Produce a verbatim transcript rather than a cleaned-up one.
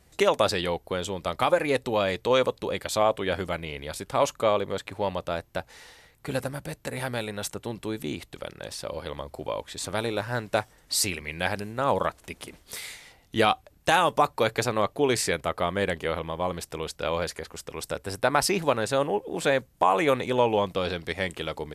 keltaisen joukkueen suuntaan. Kaverietua ei toivottu eikä saatu ja hyvä niin. Ja sitten hauskaa oli myöskin huomata, että kyllä tämä Petteri Hämeenlinnasta tuntui viihtyvän näissä ohjelman kuvauksissa. Välillä häntä silmin nähden naurattikin. Ja tämä on pakko ehkä sanoa kulissien takaa meidänkin ohjelman valmisteluista ja oheiskeskustelusta, että se, tämä Sihvonen, se on usein paljon iloluontoisempi henkilö kuin